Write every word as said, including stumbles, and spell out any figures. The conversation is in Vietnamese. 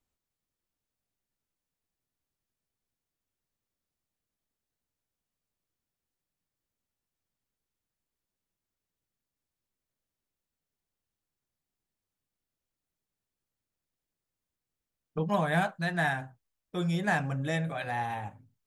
Đúng rồi á, nên là tôi nghĩ là mình lên gọi là